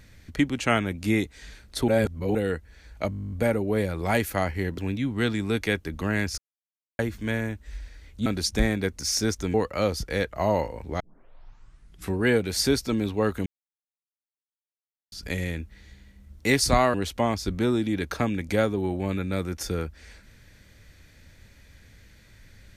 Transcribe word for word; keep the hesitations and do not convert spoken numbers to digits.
People trying to get to that better, a better way of life out here. But when you really look at the grand life, man, you understand that the system for us at all. Like, for real, the system is working. And it's our responsibility to come together with one another to